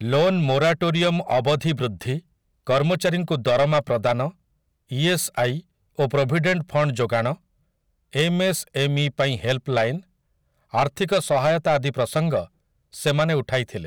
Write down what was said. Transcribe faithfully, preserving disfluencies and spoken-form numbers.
Loan moratorium ଅବଧି ବୃଦ୍ଧି, କର୍ମଚାରୀଙ୍କୁ ଦରମା ପ୍ରଦାନ, ଇଏସ୍ଆଇ ଓ ପ୍ରୋଭିଡେଣ୍ଟ ଫଣ୍ଡ ଯୋଗାଣ, ଏମ୍ଏସ୍ଏମ୍ଇ ପାଇଁ ହେଲ୍ପଲାଇନ୍, ଆର୍ଥିକ ସହାୟତା ଆଦି ପ୍ରସଙ୍ଗ ସେମାନେ ଉଠାଇଥିଲେ ।